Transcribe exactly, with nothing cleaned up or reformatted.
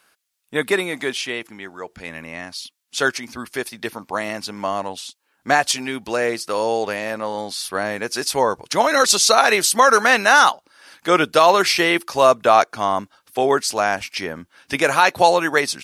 You know, getting a good shave can be a real pain in the ass. Searching through fifty different brands and models. Matching new blades to old handles, right? It's, it's horrible. Join our society of smarter men now. Go to dollarshaveclub.com forward slash Jim to get high-quality razors.